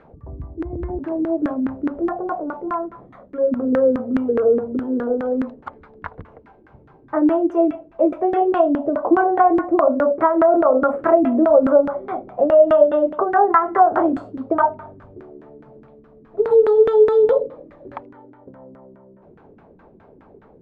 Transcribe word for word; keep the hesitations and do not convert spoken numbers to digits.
A mente è esperimento quallantoso, caloroso, freddoso e colorato riuscito.